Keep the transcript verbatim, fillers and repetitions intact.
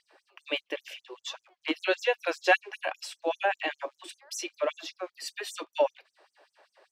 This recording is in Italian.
di mettere fiducia. L'ideologia transgender a scuola è un abuso psicologico che spesso pone